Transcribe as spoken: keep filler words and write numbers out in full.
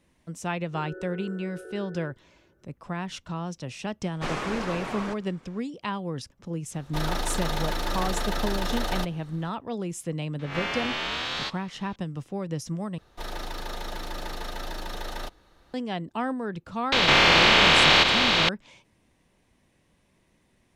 On side of I thirty near Filder. The crash caused a shutdown of the freeway for more than three hours. Police have not said what caused the collision, and they have not released the name of the victim. The crash happened before this morning. An armored car in September.